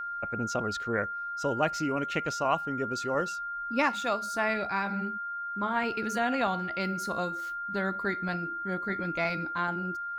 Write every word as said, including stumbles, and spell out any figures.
happened in Summer's career. So Lexi, you want to kick us off and give us yours? Yeah, sure. So um, my it was early on in sort of the recruitment recruitment game, and